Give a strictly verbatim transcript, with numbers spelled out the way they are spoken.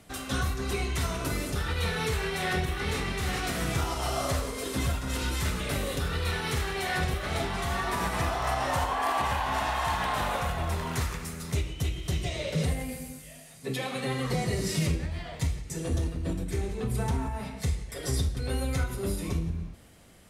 They're driving down the dead end street till the land of the dragonfly. Gonna sweep another off her feet.